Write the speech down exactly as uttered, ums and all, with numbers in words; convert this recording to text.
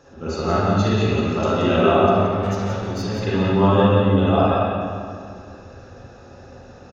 Il personaggio cerca di far dire all'altro che non vuole rivelare.